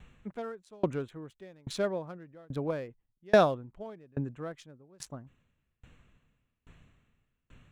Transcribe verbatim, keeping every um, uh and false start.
Confederate soldiers who were standing several hundred yards away yelled and pointed in the direction of the whistling.